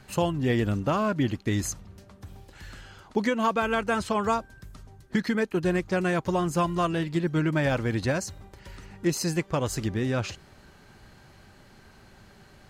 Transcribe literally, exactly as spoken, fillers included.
son yayınında birlikteyiz. Bugün haberlerden sonra hükümet ödeneklerine yapılan zamlarla ilgili bölüme yer vereceğiz. İşsizlik parası gibi yaş